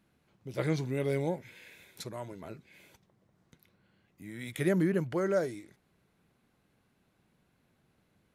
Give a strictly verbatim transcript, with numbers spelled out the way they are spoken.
Me trajeron su primer demo, sonaba muy mal. Y, y querían vivir en Puebla y...